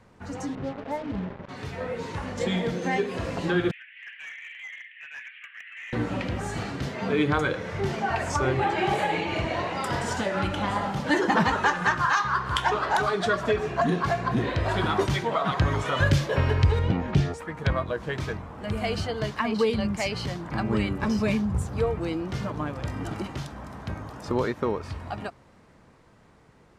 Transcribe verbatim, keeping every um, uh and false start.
Just didn't feel the pain. So you, no difference. There you have it. So. I just don't really care. not, not interested? I shouldn't have to think about that kind of stuff. Just thinking about location. Location, location, and wind. location. And wind. And wind. Your wind, not my wind. So what are your thoughts? I'm not